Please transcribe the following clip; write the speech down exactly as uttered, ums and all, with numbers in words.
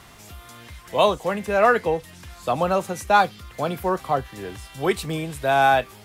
Well, according to that article, someone else has stacked twenty-four cartridges, which means that